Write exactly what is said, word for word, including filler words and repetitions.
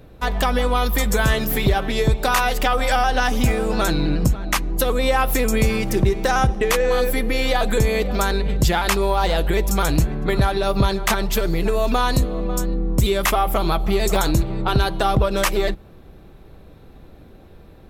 Come me one fi grind for your beer cause cause we all are human. So we have to reach to the top there. Man fi be a great man. Jah know I a great man. Me not love man control me no man. Stay far from a pagan. And I talk about no hate.